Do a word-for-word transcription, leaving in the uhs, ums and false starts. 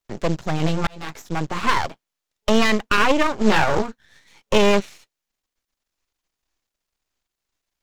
been planning my next month ahead. And I don't know if